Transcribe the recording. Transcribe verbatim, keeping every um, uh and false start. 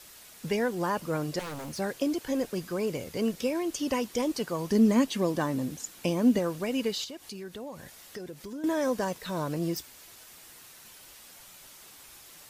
Their lab-grown diamonds are independently graded and guaranteed identical to natural diamonds, and they're ready to ship to your door. Go to Blue Nile dot com and use